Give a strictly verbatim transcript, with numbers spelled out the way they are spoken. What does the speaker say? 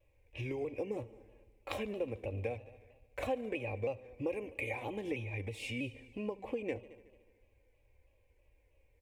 ꯂꯣꯟ ꯑꯃ ꯈꯟꯕ ꯃꯇꯝꯗ ꯈꯟꯕ ꯌꯥꯕ ꯃꯔꯝ ꯀꯌꯥ ꯑꯃ ꯂꯩ ꯍꯥꯏꯕꯁꯤ ꯃꯈꯣꯏꯅ